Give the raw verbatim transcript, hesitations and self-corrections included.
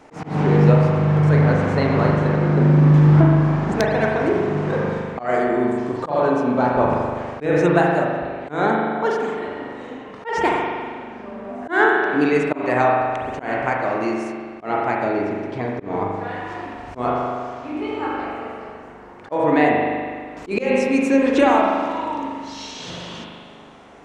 Looks like it has the same lights and everything. Isn't that kind of funny? Alright, we've, we've called in some backup. We have some backup. Huh? What's that? What's that? Huh? Amelia's come to help to try and pack all these. Or not pack all these, you have to count them all. What? You did have exercise. Oh, for men. You getting sweets in the job?